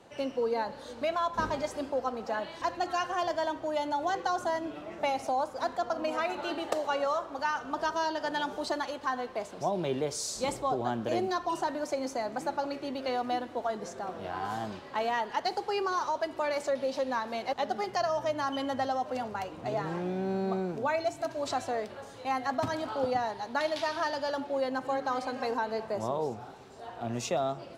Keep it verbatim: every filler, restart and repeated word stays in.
din po yan. May mga packages din po kami dyan. At nagkakahalaga lang po yan ng one thousand pesos. At kapag may Higher T V po kayo, mag magkakahalaga na lang po siya ng eight hundred pesos. Wow, may less. Yes po. two hundred. Yun nga po ang sabi ko sa inyo, sir. Basta pag may T V kayo, meron po kayo discount. Yan. Ayan. At ito po yung mga open for reservation namin. At ito po yung karaoke namin na dalawa po yung mic. Ayan. Mm. Wireless na po siya, sir. Ayan, abangan nyo po yan. Dahil nagkakahalaga lang po yan ng four thousand five hundred pesos. Wow. Ano siya?